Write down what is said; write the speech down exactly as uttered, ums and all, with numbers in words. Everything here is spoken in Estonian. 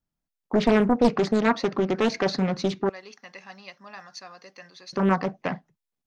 Kui sul on publikus nii lapsed kui ka täiskasvanud, siis pole lihtne teha nii, et mõlemad saavad etendusest oma kätte.